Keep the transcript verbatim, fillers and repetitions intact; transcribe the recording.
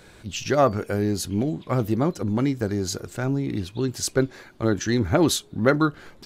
Each job is mo uh, the amount of money that his family is willing to spend on a dream house. Remember,